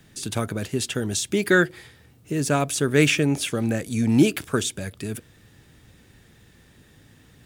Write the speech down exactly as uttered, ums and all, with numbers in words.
to talk about his term as Speaker, his observations from that unique perspective.